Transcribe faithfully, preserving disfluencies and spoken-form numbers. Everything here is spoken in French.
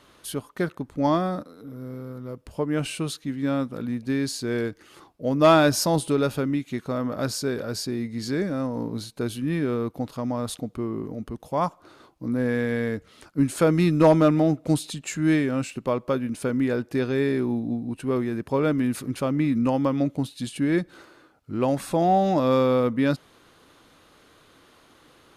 Sur quelques points, euh, la première chose qui vient à l'idée, c'est on a un sens de la famille qui est quand même assez, assez aiguisé hein, aux États-Unis, euh, contrairement à ce qu'on peut, on peut croire. On est une famille normalement constituée, hein, je ne te parle pas d'une famille altérée où, où, tu vois, où il y a des problèmes, mais une, une famille normalement constituée. L'enfant, euh, bien